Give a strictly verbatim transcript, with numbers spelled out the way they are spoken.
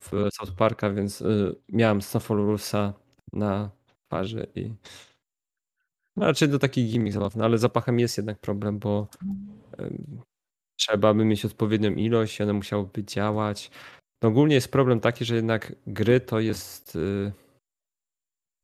w South Parka, więc, y, miałem Snowfallrusa na twarzy i no raczej to taki gimmick zabawny, ale z zapachem jest jednak problem, bo, ym, trzeba by mieć odpowiednią ilość i one musiałyby działać. No ogólnie jest problem taki, że jednak gry to jest, y